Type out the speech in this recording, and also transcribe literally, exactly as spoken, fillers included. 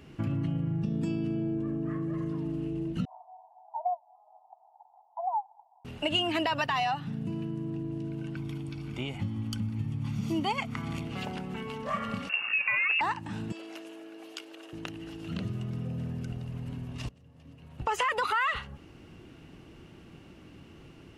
Naging handa ba tayo? Hindi eh. Hindi? Ah? Pasado ka!